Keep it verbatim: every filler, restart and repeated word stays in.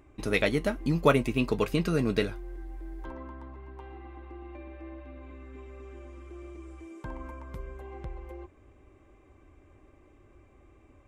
por ciento de galleta y un cuarenta y cinco por ciento de Nutella.